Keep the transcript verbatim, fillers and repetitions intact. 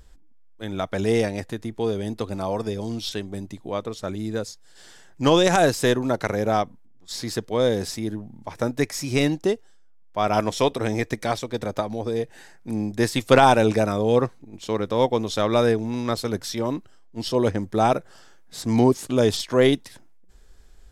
en la pelea, en este tipo de eventos, ganador de once en veinticuatro salidas. No deja de ser una carrera, si se puede decir, bastante exigente para nosotros, en este caso que tratamos de descifrar al ganador, sobre todo cuando se habla de una selección, un solo ejemplar, Smoothly Straight.